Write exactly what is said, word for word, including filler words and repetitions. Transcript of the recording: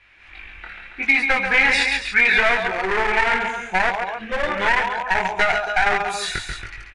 It is the best preserved Roman folk note of the Alps.